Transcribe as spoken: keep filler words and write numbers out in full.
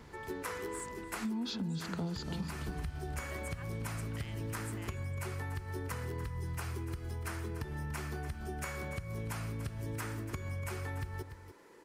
Машины сказки.